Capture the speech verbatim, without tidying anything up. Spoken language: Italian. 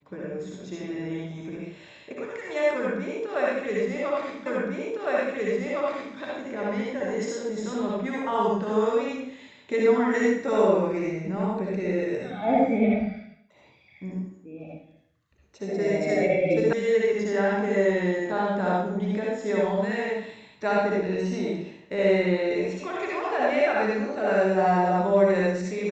quello che succede nei libri. E quello che mi ha colpito è che leggevo, colpito è che leggevo che praticamente adesso ci sono più autori che non lettori, no? Perché eh sì. Mm. Sì. C'è, c'è, c'è, c'è da dire che c'è anche tanta pubblicazione, tante, sì, e qualche volta mi era venuta la, la, la voglia di scrivere